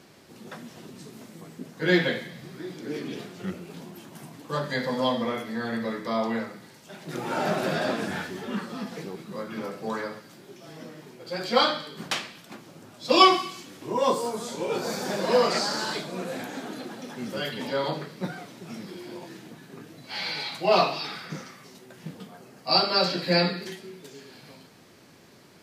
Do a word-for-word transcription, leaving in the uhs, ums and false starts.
Good evening. Good evening. Correct me if I'm wrong, but I didn't hear anybody bow in. Go ahead and do that for you. Attention! Salute! Thank you, gentlemen. Well, I'm Master Ken.